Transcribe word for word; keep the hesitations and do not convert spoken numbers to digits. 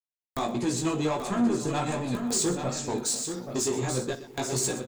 Uh, because, you know, the alternative to not having a surplus, folks, is that you have a deficit.